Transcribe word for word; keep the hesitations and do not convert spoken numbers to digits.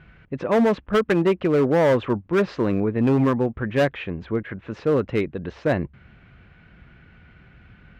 Its almost perpendicular walls were bristling with innumerable projections which would facilitate the descent.